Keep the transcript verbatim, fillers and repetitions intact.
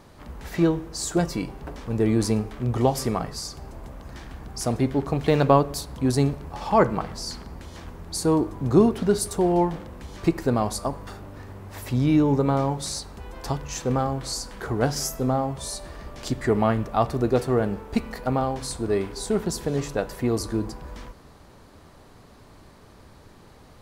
feel sweaty when they're using glossy mice. Some people complain about using hard mice. So go to the store, pick the mouse up, feel the mouse, touch the mouse, caress the mouse, keep your mind out of the gutter and pick a mouse with a surface finish that feels good.